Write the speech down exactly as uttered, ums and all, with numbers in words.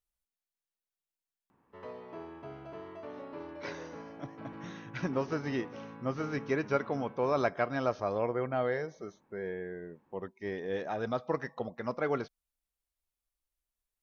No sé si, no sé si quiere echar como toda la carne al asador de una vez, este, porque, eh, además porque como que no traigo el